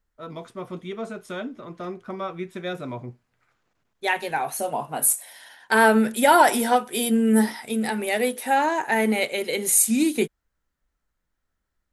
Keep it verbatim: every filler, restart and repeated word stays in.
Äh, magst du mal von dir was erzählen? Und dann kann man vice versa machen. Ja, genau, so machen wir's. Ähm, ja, ich habe in, in Amerika eine L L C